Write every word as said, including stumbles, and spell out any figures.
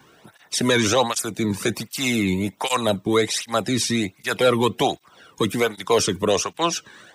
συμμεριζόμαστε την θετική εικόνα που έχει σχηματίσει για το έργο του ο κυβερνητικός εκπρόσωπος